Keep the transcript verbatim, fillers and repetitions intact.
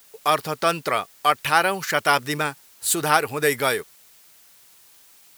अर्थतन्त्र अठारौँ शताब्दीमा सुधार हुँदै गयो।